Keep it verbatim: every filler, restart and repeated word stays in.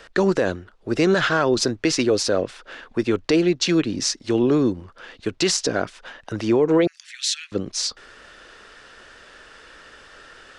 Go then within the house and busy yourself with your daily duties, your loom, your distaff, and the ordering of your servants.